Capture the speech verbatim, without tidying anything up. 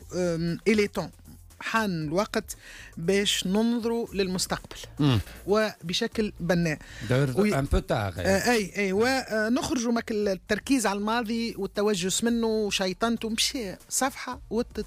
إليتون حان الوقت باش ننظروا للمستقبل مم. وبشكل بناء وي... اي اي ونخرجوا مك التركيز على الماضي والتوجس منه وشيطنته مشي صفحه وتت